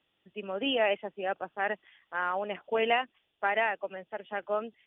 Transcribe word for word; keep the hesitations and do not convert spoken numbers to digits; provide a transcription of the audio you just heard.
último día, ella se iba a pasar a una escuela para comenzar ya con